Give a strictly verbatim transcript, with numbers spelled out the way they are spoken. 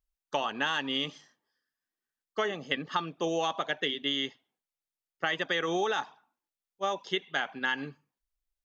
ก่อนหน้านี้ก็ยังเห็นทำตัวปกติดีใครจะไปรู้ล่ะว่าคิดแบบนั้น